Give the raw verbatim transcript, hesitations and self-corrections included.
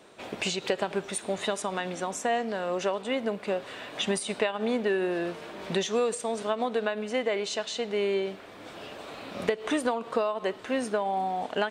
Et puis j'ai peut-être un peu plus confiance en ma mise en scène euh, aujourd'hui, donc euh, je me suis permis de, de jouer au sens vraiment de m'amuser, d'aller chercher des... d'être plus dans le corps, d'être plus dans l'incarnation.